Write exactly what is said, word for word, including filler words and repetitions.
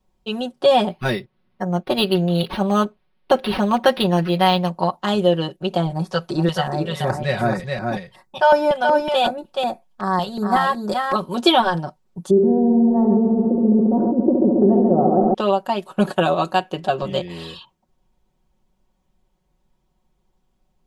見て、はい。あの、テレビにその時その時の時代のこう、アイドルみたいな人っているじゃないですか。いますね。はい。そういうのを見て、ああ、いいなって。ももちろんあの、自分が現実的にそういうことないのは割と若い頃から分かってたので、ええ